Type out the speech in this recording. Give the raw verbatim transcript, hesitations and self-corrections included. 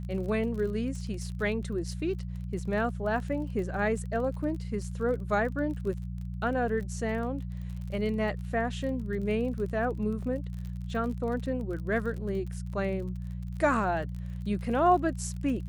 and when released he sprang to his feet, his mouth laughing, his eyes eloquent, his throat vibrant with unuttered sound, and in that fashion remained without movement. John Thornton would reverently exclaim, "God, you can all but speak!